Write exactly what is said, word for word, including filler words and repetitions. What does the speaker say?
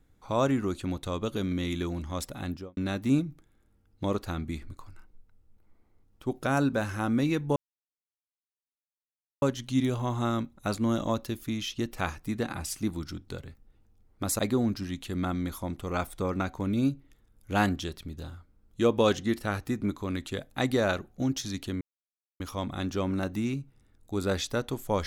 کاری رو که مطابق میل اونهاست انجام ندیم ما رو تنبیه میکنن. تو قلب همه باجگیری ها هم از نوع عاطفیش یه تهدید اصلی وجود داره. مثلا اگه اونجوری که من میخوام تو رفتار نکنی رنجت میدم، یا باجگیر تهدید میکنه که اگر اون چیزی که میخوام انجام ندی گذشته تو فاش